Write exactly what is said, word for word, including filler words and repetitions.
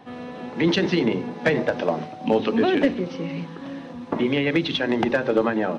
Vincenzini, pentathlon. Molto piacere. Molto piacere. I miei amici ci hanno invitato domani a otto.